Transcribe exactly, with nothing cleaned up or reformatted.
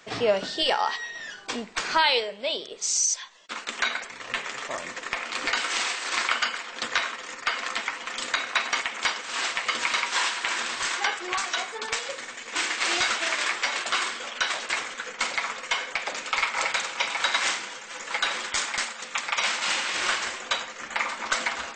If you're here, and higher than these. Fine.